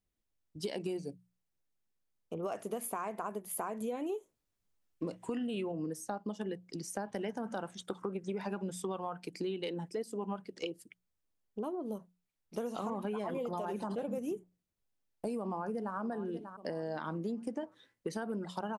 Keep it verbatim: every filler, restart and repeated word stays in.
دي اجازه. الوقت ده الساعات، عدد الساعات دي يعني؟ م- كل يوم من الساعه اتناشر لل- للساعه تلاتة ما تعرفيش تخرجي تجيبي حاجه من السوبر ماركت. ليه؟ لان هتلاقي السوبر ماركت قافل. لا والله، درجة الحرارة اه، بتبقى هي عالية للدر- مواعيد للدرجة عمل. دي؟ ايوه، مواعيد العمل آه عاملين كده بسبب ان الحراره